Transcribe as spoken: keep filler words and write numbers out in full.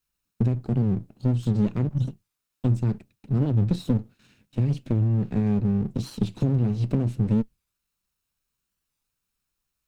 weg oder rufst du sie an und sag: „Mama, wo bist du?“ „Ja, ich bin, ähm ich ich komme gleich, ich bin auf dem Weg.“